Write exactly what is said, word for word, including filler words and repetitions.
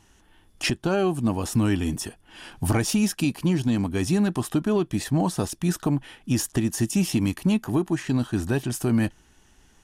Читаю в новостной ленте. В российские книжные магазины поступило письмо со списком из тридцати семи книг, выпущенных издательствами